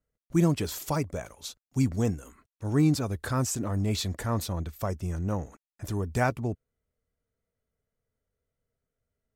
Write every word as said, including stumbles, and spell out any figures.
We don't just fight battles, we win them. Marines are the constant our nation counts on to fight the unknown. And through adaptable